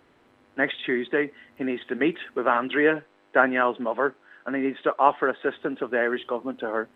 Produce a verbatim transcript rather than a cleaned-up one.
next Tuesday, he needs to meet with Andrea, Danielle's mother, and he needs to offer assistance of the Irish government to her.